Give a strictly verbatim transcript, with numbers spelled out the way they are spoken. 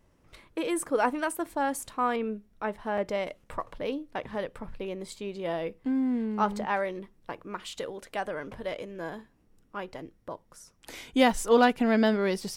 It is cool. I think that's the first time I've heard it properly, like heard it properly in the studio mm. after Erin like mashed it all together and put it in the ident box. Yes, all I can remember is just